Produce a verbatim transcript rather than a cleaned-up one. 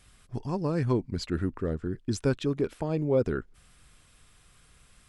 Well, all I hope, Mister Hoopdriver, is that you'll get fine weather.